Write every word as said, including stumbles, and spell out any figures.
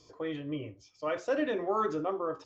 equation means. So I've said it in words a number of